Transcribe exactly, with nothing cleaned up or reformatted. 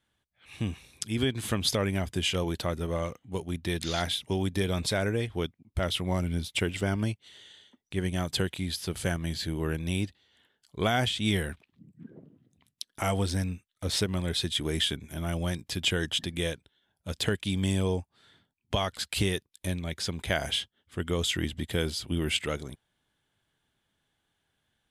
Hmm. Even from starting off the show, we talked about what we did last, what we did on Saturday with Pastor Juan and his church family, giving out turkeys to families who were in need. Last year, I was in a similar situation, and I went to church to get a turkey meal, box kit, and like some cash for groceries because we were struggling.